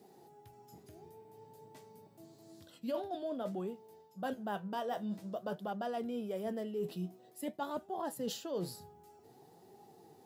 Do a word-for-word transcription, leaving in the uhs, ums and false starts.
Yango mona boye ba ba bala ba ba balani ya yana leki, c'est par rapport à ces choses.